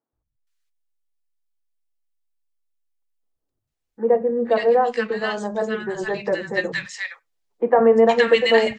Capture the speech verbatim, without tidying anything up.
Mira que en mi carrera sí empezaron a salir desde el tercero. Y también era gente que no